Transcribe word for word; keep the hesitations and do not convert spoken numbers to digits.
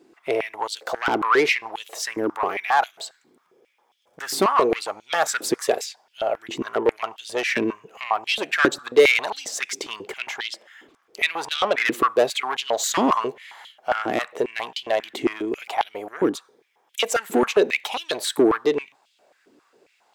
and was a collaboration with singer Bryan Adams. The song was a massive success, uh, reaching the number one position on music charts of the day in at least sixteen countries, and was nominated for Best Original Song uh, at the nineteen ninety-two Academy Awards. It's unfortunate that Cayman's score didn't